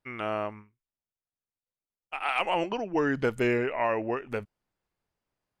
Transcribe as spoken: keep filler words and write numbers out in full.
um, I, I'm a little worried that they are wor- that